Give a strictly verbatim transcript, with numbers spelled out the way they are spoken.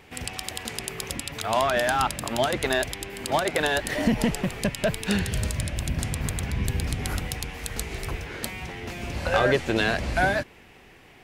Oh yeah, I'm liking it. I'm liking it. I'll get the net. All right.